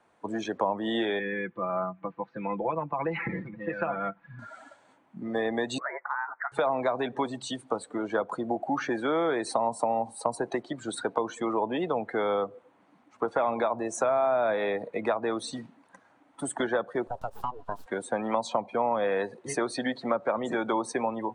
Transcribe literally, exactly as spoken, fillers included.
Aujourd'hui, j'ai pas envie et pas, pas forcément le droit d'en parler. C'est ça. Euh, mais mais disons, faire en garder le positif parce que j'ai appris beaucoup chez eux et sans, sans, sans cette équipe, je ne serais pas où je suis aujourd'hui. Donc, euh, je préfère en garder ça et, et garder aussi tout ce que j'ai appris au Qatar parce que c'est un immense champion et c'est aussi lui qui m'a permis de, de hausser mon niveau.